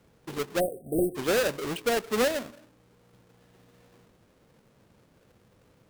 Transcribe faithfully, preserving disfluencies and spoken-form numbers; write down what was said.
If that belief is there, but respect for them.